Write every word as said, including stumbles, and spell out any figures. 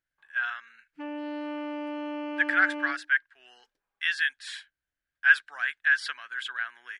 Um, the Canucks prospect pool isn't as bright as some others around the league.